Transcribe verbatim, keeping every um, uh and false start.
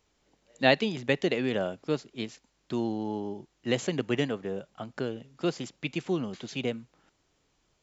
nah, I think it's better that way lah because it's to lessen the burden of the uncle cause it's pitiful know to see them